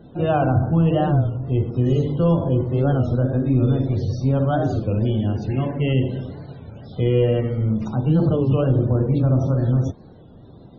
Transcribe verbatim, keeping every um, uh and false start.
Quedar afuera este, de esto, este, van a ser atendidos, no es que se cierra y se termina, sino que eh, aquellos productores que por distintas razones no